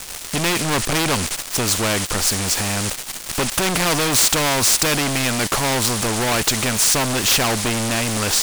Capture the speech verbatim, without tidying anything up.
You needn't repeat 'em, says Wag, pressing his hand. But think how those stars steady me in the cause of the right against some that shall be nameless.